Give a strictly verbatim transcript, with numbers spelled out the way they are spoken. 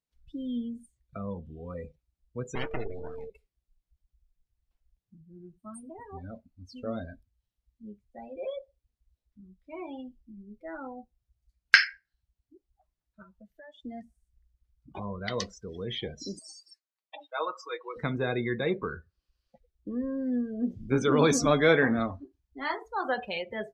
Peas. Oh boy. What's apple like? We're going to find out. Yep, let's try it. You excited? Okay, here we go. Pop of freshness. Oh, that looks delicious. That looks like what comes out of your diaper. Mmm. Does it really smell good or no? No, it smells okay. It does